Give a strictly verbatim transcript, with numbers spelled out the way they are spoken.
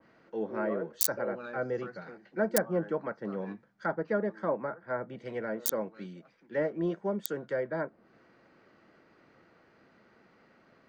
โอไฮโอสหรัฐอเมริกาหลังจากเรียนจบมัธยมข้าพเจ้าได้เข้ามหาวิทยาลัยสองปีและมีความสนใจด้าน